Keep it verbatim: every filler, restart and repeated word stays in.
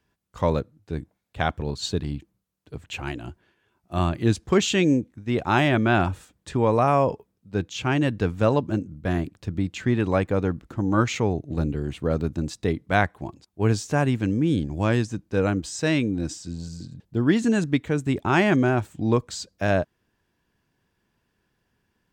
call it the capital city of China, uh, is pushing the I M F to allow the China Development Bank to be treated like other commercial lenders rather than state-backed ones. What does that even mean? Why is it that I'm saying this? Is, the reason is because the I M F looks at